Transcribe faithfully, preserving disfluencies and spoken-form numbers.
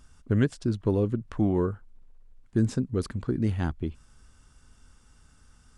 Amidst his beloved poor, Vincent was completely happy.